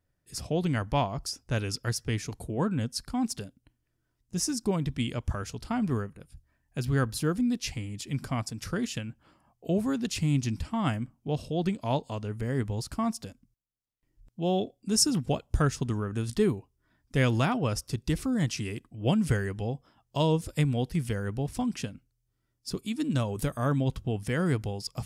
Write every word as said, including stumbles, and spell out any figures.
is holding our box, that is our spatial coordinates, constant. This is going to be a partial time derivative, as we are observing the change in concentration over the change in time while holding all other variables constant. Well, this is what partial derivatives do. They allow us to differentiate one variable of a multivariable function. So even though there are multiple variables